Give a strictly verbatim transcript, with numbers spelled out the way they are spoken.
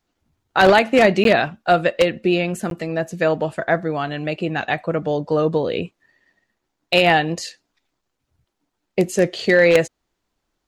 I like the idea of it being something that's available for everyone and making that equitable globally. And it's a curious